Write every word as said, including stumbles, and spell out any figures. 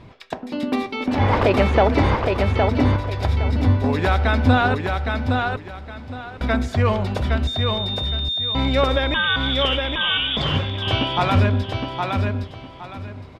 Taking selfies, taking selfies, taking selfies. Voy a cantar, voy a cantar, voy a cantar. Canción, canción, canción. Niño de mí, niño de mí. A la red, a la red.